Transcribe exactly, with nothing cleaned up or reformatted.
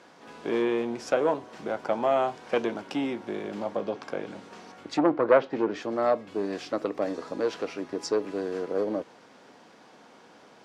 וניסיון בהקמה, חדר נקי ומעבדות כאלה. את שמעון פגשתי לראשונה בשנת אלפיים וחמש, כאשר התייצב לרעיון